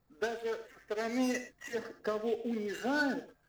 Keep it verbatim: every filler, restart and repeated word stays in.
даже со стороны тех, кого унижают,